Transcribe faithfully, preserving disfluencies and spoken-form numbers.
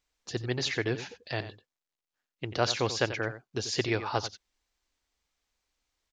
Its administrative and industrial centre the city of Hazd.